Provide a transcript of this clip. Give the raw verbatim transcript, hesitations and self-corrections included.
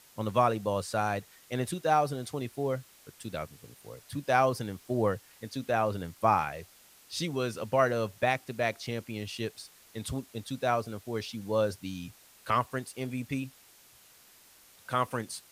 on the volleyball side. And in two thousand twenty-four, or two thousand twenty-four, two thousand four and two thousand five, she was a part of back-to-back championships. In, in two thousand four, she was the conference M V P, conference